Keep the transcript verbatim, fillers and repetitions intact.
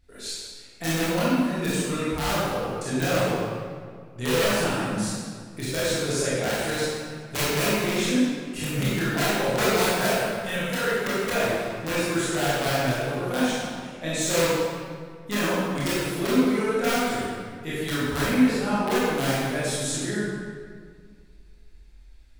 And the one thing that's really powerful to know, there are times, especially with psychiatrists, that medication can make your medical way like that in a very quick way when it's prescribed by a medical professional. And so, you know, you get the flu, you go to the doctor. If your brain is not working right, that's a severe